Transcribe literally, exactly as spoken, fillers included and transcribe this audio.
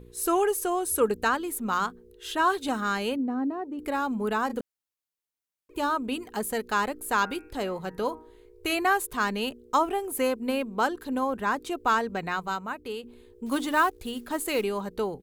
સોળસો સુડતાલીસમાં શાહજહાંએ નાના દીકરા મુરાદ ત્યાં બિનઅસરકારક સાબિત થયો હતો તેના સ્થાને ઔરંગઝેબને બલ્ખનો રાજ્યપાલ બનાવવા માટે ગુજરાતથી ખસેડ્યો હતો.